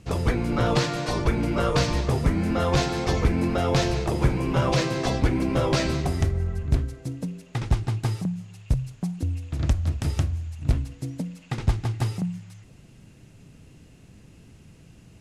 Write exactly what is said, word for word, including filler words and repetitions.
I win my way, I win my way, I win my way, I win my way, I win my way, I win my way.